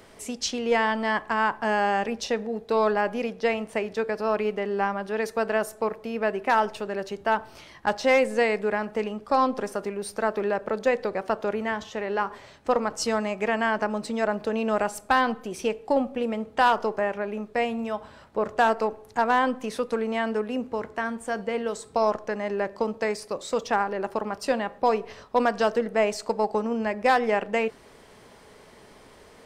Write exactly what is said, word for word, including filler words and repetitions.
Siciliana ha eh, ricevuto la dirigenza e i giocatori della maggiore squadra sportiva di calcio della città acese. Durante l'incontro è stato illustrato il progetto che ha fatto rinascere la formazione granata. Monsignor Antonino Raspanti si è complimentato per l'impegno portato avanti, sottolineando l'importanza dello sport nel contesto sociale. La formazione ha poi omaggiato il vescovo con un gagliardetto.